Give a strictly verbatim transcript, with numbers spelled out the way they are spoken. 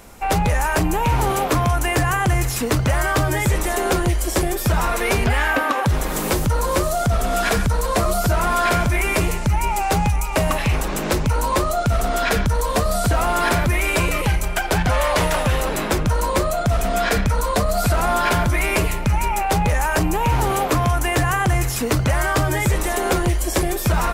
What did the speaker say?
Yeah, I know that I let you down. Let you down. To say I'm sorry now. I'm sorry. Yeah. Sorry. Oh. Sorry. Yeah, I know that I let you down. Let you down. To say I'm sorry.